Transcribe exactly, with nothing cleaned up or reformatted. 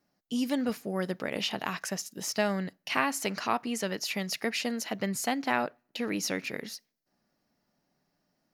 Even before the British had access to the stone, casts and copies of its transcriptions had been sent out to researchers.